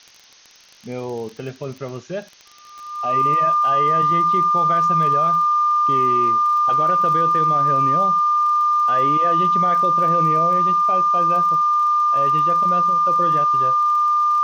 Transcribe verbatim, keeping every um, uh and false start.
meu telefone pra você. Aí, aí a gente conversa melhor. Que agora também eu tenho uma reunião. Aí a gente marca outra reunião e a gente faz, faz essa. Aí a gente já começa o seu projeto já.